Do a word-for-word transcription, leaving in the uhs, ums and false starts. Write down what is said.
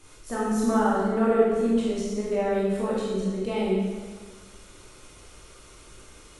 Some smiled and nodded with interest in the varying fortunes of the game.